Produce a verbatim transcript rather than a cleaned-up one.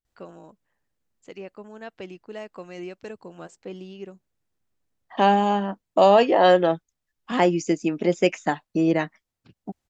Como, sería como una película de comedia, pero con más peligro. Ah, ay, Ana. Ay, usted siempre se exagera.